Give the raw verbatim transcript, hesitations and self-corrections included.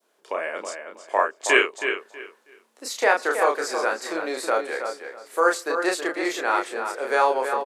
Plans, Part two. This chapter focuses on two new subjects. First, the distribution options available from